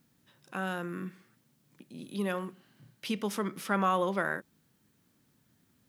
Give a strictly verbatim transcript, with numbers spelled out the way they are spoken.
um, you know, people from, from all over.